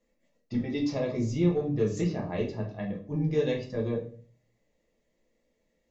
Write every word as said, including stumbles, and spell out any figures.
Die Militarisierung der Sicherheit hat eine ungerechtere